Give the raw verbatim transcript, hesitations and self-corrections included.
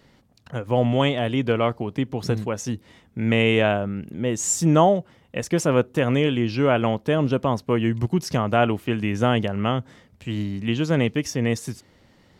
euh, vont moins aller de leur côté pour cette mmh. fois-ci. Mais, euh, mais sinon, est-ce que ça va ternir les Jeux à long terme? Je pense pas. Il y a eu beaucoup de scandales au fil des ans également. Puis les Jeux olympiques, c'est une institution